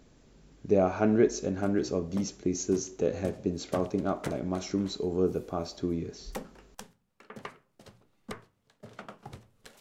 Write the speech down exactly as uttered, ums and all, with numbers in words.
There are hundreds and hundreds of these places that have been sprouting up like mushrooms over the past two years.